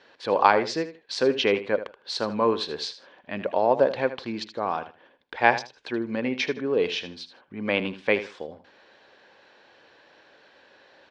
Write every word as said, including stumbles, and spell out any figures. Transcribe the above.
So Isaac, so Jacob, so Moses, and all that have pleased God, passed through many tribulations, remaining faithful.